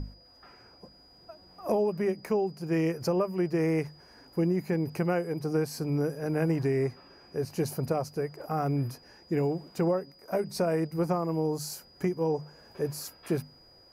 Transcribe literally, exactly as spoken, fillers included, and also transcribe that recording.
Albeit cold today, it's a lovely day. When you can come out into this in, the, in any day, it's just fantastic. And, you know, to work outside with animals, people, it's just